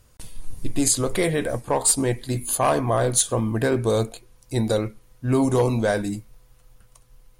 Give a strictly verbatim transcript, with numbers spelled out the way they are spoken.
It is located approximately five miles from Middelburg in the Loudon Valley.